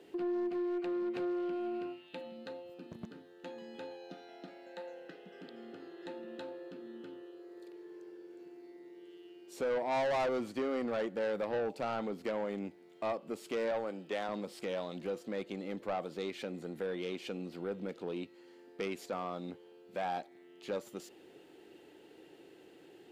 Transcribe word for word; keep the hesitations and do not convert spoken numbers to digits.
So all I was doing right there the whole time was going up the scale and down the scale and just making improvisations and variations rhythmically based on that, just the